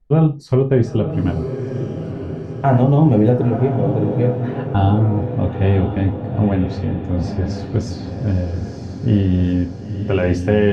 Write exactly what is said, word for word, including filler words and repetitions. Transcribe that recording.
Solo, solo te viste la primera. Ah, no, no, me vi la trilogía, la trilogía. Ah, ok, ok. Ah, bueno, sí, entonces, pues, eh, y te la viste